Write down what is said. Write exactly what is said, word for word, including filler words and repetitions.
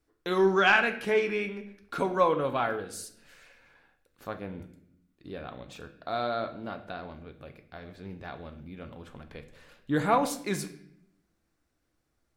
Eradicating coronavirus. Fucking, yeah, that one, sure. Uh, not that one, but like, I mean that one. You don't know which one I picked. Your house is